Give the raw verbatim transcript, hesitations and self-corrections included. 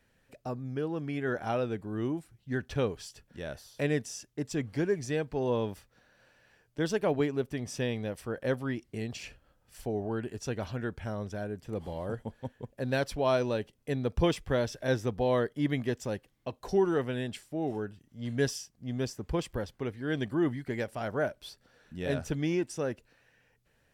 a millimeter out of the groove, you're toast. Yes. And it's it's a good example of, there's like a weightlifting saying that for every inch forward, it's like one hundred pounds added to the bar. And that's why, like, in the push press, as the bar even gets like a quarter of an inch forward, you miss you miss the push press. But if you're in the groove, you could get five reps. Yeah. And to me, it's like,